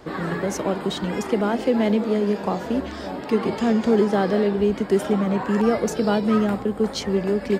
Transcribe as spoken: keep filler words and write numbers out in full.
बस और कुछ नहीं। उसके बाद फिर मैंने पिया ये कॉफ़ी, क्योंकि ठंड थोड़ी ज़्यादा लग रही थी तो इसलिए मैंने पी लिया। उसके बाद मैं यहाँ पर कुछ वीडियो क्लिप